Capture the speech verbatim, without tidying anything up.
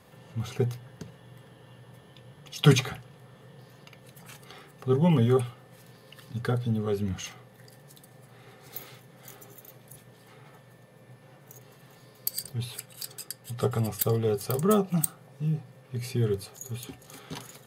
можно сказать, штучка. По-другому ее никак и не возьмешь. То есть вот так она вставляется обратно и фиксируется. То есть